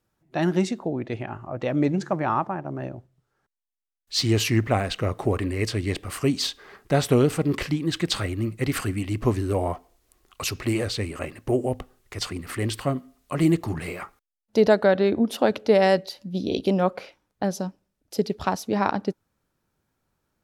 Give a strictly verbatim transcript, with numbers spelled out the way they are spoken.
Der er en risiko i det her, og det er mennesker, vi arbejder med jo. Siger sygeplejerske og koordinator Jesper Friis, der har stået for den kliniske træning af de frivillige på Hvidovre, og supplerer sig Irene Borup, Katrine Flensstrøm og Lene Guldhager. Det, der gør det utrygt, det er, at vi ikke er nok altså, til det pres, vi har. Det